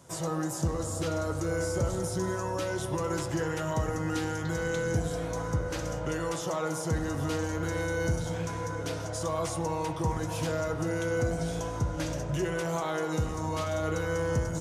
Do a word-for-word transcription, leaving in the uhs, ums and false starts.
Turn me to a savage. seventeen and rich, but it's getting hard to manage. They gon' try to take advantage, so I smoke on the cabbage, getting higher than Aladdin.